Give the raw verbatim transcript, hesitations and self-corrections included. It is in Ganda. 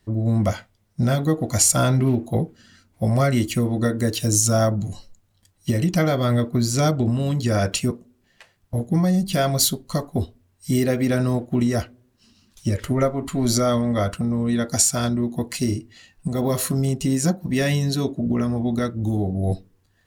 gumba n'agwa ku kasanduuko omwali ekyobugagga kya zaabu. Yali talabanga ku zaabu mungi atyo. Okumanya kyamusukkako yeerabira n'okulya. Yatuula butuuzi awo ng'atunuulira kasanduuko ke nga bw'afumiitiriza ku by'ayinza okugula mu bugagga obwo.